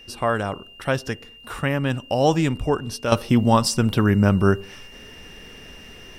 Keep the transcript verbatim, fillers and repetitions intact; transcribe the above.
his heart out, tries to cram in all the important stuff he wants them to remember.